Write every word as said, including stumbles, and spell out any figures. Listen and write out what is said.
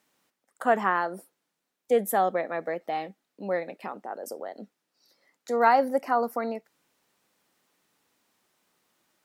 could have, did celebrate my birthday. We're going to count that as a win. Derive the California